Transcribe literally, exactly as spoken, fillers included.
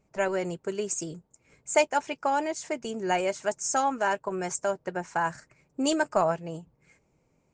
troue in die polisie. Suid-Afrikaners verdien leiers wat saamwerk om misdaad te beveg, nie mekaar nie.